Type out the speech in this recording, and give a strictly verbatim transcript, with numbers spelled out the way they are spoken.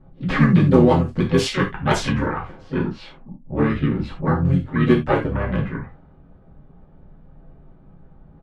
He turned into one of the district messenger offices, where he was warmly greeted by the manager.